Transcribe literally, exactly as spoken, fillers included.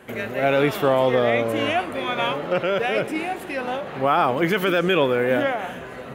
Right, at least for all the... The A T M going on. The A T M still up. Wow, except for that middle there, yeah. Yeah.